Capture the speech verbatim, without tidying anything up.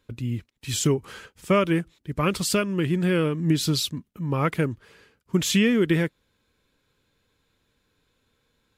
de, de så. Før det, det er bare interessant med hende her, missus Markham. Hun siger jo i det her